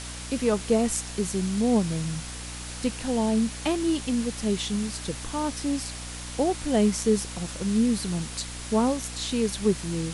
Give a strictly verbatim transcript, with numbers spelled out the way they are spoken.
If your guest is in mourning, decline any invitations to parties or places of amusement whilst she is with you.